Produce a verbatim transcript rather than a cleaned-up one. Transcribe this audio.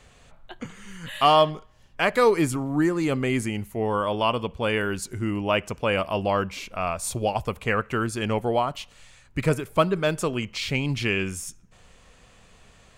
um, Echo is really amazing for a lot of the players who like to play a, a large uh, swath of characters in Overwatch, because it fundamentally changes